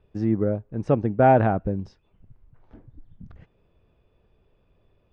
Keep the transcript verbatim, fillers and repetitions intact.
zebra and something bad happens.